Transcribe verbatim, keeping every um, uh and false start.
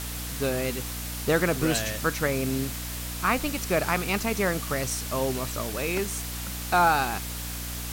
good. They're going to boost right. for Train. I think it's good. I'm anti-Darren Criss almost always. Uh,